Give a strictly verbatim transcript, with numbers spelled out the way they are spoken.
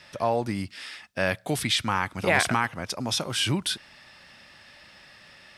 Al die uh, koffiesmaak met ja. alle smaken, het is allemaal zo zoet.